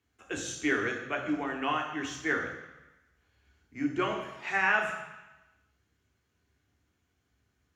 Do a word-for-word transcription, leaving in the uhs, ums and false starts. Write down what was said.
a spirit, but you are not your spirit. You don't have